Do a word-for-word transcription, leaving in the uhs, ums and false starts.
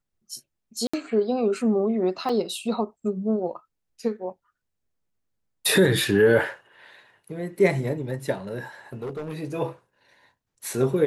即使英语是母语，它也需要字幕，对不？确实，因为电影里面讲的很多东西都词汇